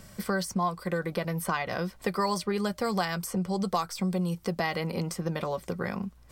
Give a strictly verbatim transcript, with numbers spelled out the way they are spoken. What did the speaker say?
for a small critter to get inside of, the girls relit their lamps and pulled the box from beneath the bed and into the middle of the room.